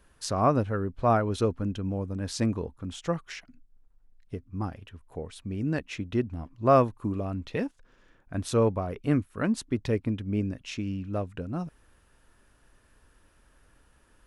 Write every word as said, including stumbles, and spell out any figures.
saw that her reply was open to more than a single construction. It might, of course, mean that she did not love Culann Tith, and so by inference be taken to mean that she loved another.